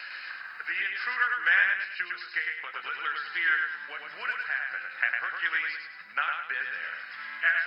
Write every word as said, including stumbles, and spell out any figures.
The intruder managed to escape, but the Littlers feared what would have happened had Hercules not been there. As